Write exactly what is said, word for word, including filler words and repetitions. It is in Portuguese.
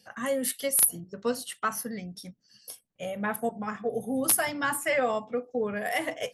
Ai, eu esqueci. Depois eu te passo o link. É Marro- Marro- Russa em Maceió, procura. É,